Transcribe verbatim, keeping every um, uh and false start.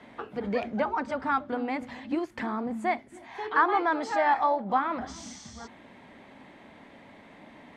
But don't want your compliments, use common sense. I'm a Michelle Obama. Shh.